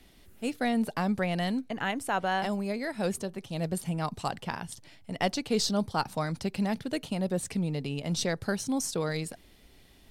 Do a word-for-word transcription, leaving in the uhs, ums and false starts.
Hey friends, I'm Brannon. And I'm Saba. And we are your host of the Cannabis Hangout podcast, an educational platform to connect with the cannabis community and share personal stories.